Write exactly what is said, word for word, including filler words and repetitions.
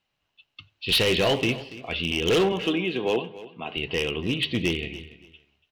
Ze sê altyd, as je je leauwen ferlieze wolle, moatte je teology studearje.